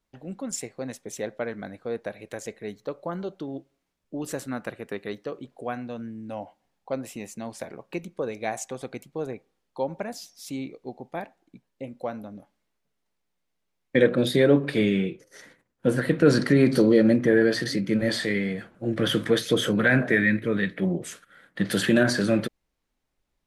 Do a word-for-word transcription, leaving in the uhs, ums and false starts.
¿Algún consejo en especial para el manejo de tarjetas de crédito? ¿Cuándo tú usas una tarjeta de crédito y cuándo no? ¿Cuándo decides no usarlo? ¿Qué tipo de gastos o qué tipo de compras sí ocupar y en cuándo no? Pero considero que las tarjetas de crédito obviamente debe ser si tienes eh, un presupuesto sobrante dentro de tus, de tus finanzas, ¿no?